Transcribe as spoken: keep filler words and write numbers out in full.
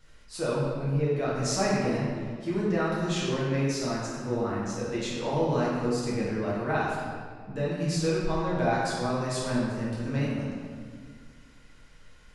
So, when he had gotten his sight again, he went down to the shore and made signs to the lions that they should all lie close together like a raft. Then he stood upon their backs while they swam with him to the mainland.